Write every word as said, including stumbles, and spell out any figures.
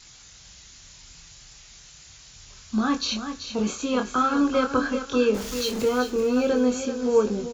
Матч Россия-Англия по хоккею. Чемпионат мира на сегодня.